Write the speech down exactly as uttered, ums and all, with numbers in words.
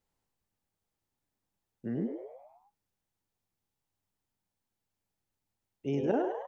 مم؟ ايه ده؟